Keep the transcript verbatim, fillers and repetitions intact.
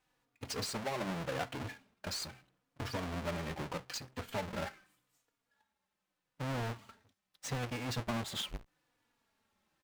itse asiassa valmentajakin tässä. Yksi valmentaja neljä kuukautta sitten, Favre. Joo, sielläkin iso panostus.